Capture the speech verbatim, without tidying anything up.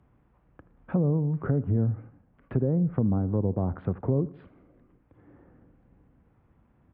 Hello, Craig here. Today, from my little box of quotes,